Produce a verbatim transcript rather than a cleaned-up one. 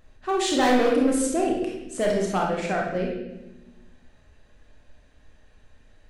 "How should I make a mistake?" said his father sharply.